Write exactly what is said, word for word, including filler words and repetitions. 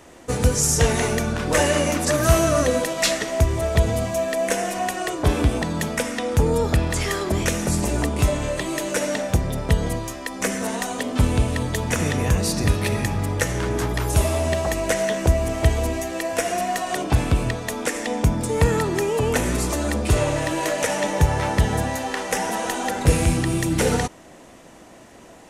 The same way through. Ooh, tell me. Still care about me. Baby, I still care. Tell me. Tell me. You still care. Baby, you're